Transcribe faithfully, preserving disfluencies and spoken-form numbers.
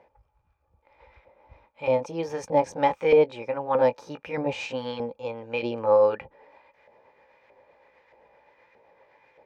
And to use this next method, you're going to want to keep your machine in MIDI mode.